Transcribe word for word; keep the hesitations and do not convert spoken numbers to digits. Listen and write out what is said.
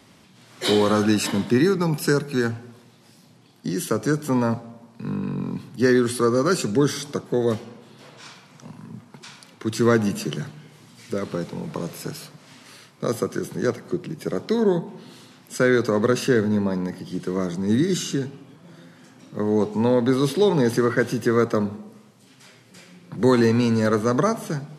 по различным периодам церкви. И, соответственно, я вижу свою задачу больше такого путеводителя, да, по этому процессу. Да, соответственно, я такую литературу советую, обращаю внимание на какие-то важные вещи. Вот. Но, безусловно, если вы хотите в этом более-менее разобраться,